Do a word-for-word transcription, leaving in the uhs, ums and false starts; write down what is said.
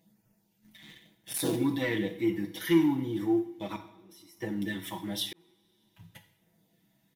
Son modèle est de très haut niveau par rapport au système d'information.